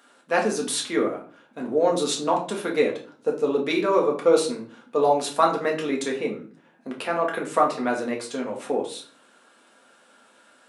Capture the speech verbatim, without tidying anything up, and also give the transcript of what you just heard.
That is obscure, and warns us not to forget that the libido of a person belongs fundamentally to him, and cannot confront him as an external force.